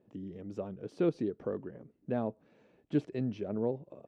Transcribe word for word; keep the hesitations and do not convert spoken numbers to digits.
the Amazon Associate Program. Now, just in general, uh,